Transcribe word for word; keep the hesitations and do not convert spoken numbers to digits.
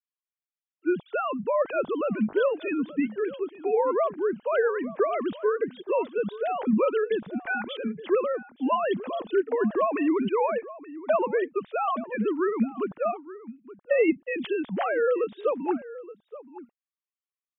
This soundbar has eleven built-in speakers with four upward-firing drivers for an explosive sound, whether it's an action, thriller, live concert, or drama you enjoy. Elevate the sound in the room with the eight inches wireless subwoofer.